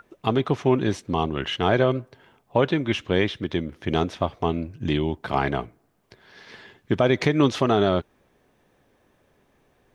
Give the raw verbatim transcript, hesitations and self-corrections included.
Am Mikrofon ist Manuel Schneider, heute im Gespräch mit dem Finanzfachmann Leo Greiner. Wir beide kennen uns von einer